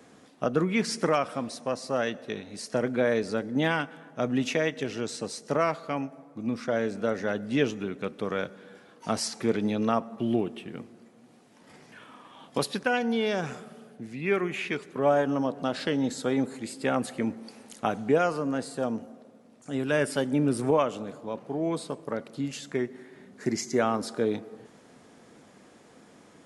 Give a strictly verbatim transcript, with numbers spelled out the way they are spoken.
А других страхом спасайте, исторгая из огня, обличайте же со страхом, гнушаясь даже одеждою, которая осквернена плотью. Воспитание верующих в правильном отношении к своим христианским обязанностям является одним из важных вопросов практической христианской